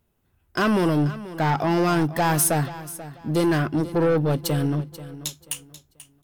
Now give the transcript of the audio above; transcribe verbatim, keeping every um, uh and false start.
Amụrụ m ka ọnwa nke asaa dị na mkpụrụ ụbọchị anọ.